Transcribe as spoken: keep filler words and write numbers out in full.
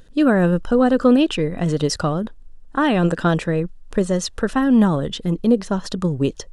You are of a poetical nature, as it is called. I, on the contrary, possess profound knowledge and inexhaustible wit.